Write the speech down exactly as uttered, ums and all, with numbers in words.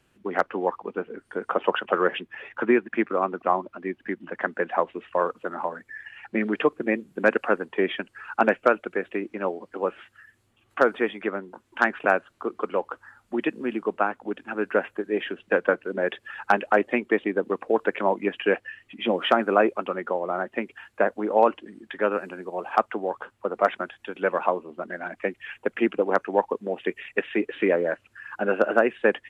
we have to work with the, the Construction Federation, because these are the people on the ground and these are the people that can build houses for us in a hurry. I mean, we took them in, they made a presentation, and I felt that basically, you know, it was presentation given, thanks lads, good, good luck. We didn't really go back, we didn't have to address the issues that, that they made. And I think basically the report that came out yesterday, you know, shines a light on Donegal, and I think that we all together in Donegal have to work with the Bashment to deliver houses. I mean, I think the people that we have to work with mostly is C- CIF. And as, as I said,